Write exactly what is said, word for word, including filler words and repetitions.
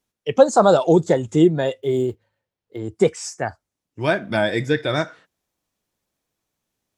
est pas nécessairement de haute qualité, mais est, est excitant. Ouais, ben exactement.